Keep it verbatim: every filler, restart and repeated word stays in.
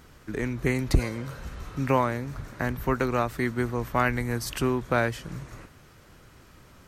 In painting, drawing, and photography before finding his true passion.